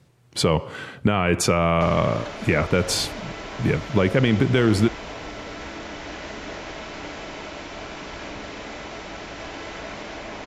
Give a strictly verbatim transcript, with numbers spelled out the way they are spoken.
So no, it's uh, yeah, that's yeah. Like I mean, there's. The,